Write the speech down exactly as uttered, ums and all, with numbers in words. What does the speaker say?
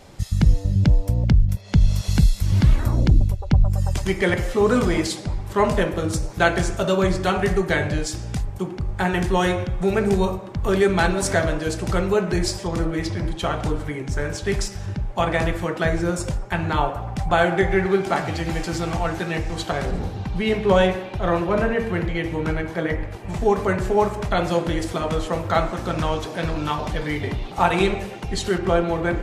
We collect floral waste from temples that is otherwise dumped into Ganges to, and employ women who were earlier manual scavengers to convert this floral waste into charcoal-free incense sticks, organic fertilizers, and now biodegradable packaging, which is an alternate to styrofoam. We employ around one hundred twenty-eight women and collect four point four tons of waste flowers from Kanpur, Kannauj and Unnao every day. Our aim is to employ more than